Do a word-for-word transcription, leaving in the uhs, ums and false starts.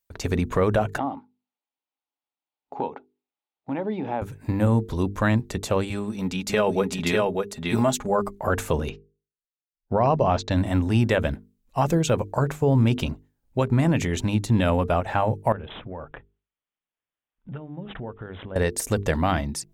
activity pro dot com. Quote, whenever you have no blueprint to tell you in detail what to do, what to do, you must work artfully. Rob Austin and Lee Devin, authors of Artful Making, What Managers Need to Know About How Artists Work. Though most workers let it slip their minds,